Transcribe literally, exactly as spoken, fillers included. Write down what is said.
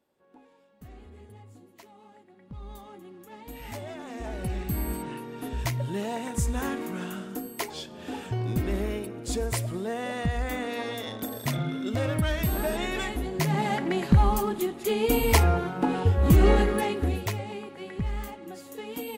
Let's not rush nature's plan. Let it rain, baby. Let me hold you dear. You and rain.